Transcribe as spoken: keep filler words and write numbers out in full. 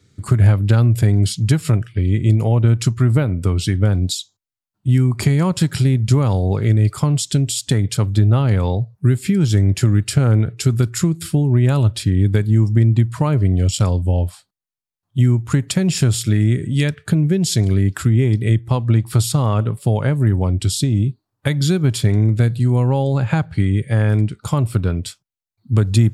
could have done things differently in order to prevent those events. You chaotically dwell in a constant state of denial, refusing to return to the truthful reality that you've been depriving yourself of. You pretentiously yet convincingly create a public facade for everyone to see, exhibiting that you are all happy and confident. But deep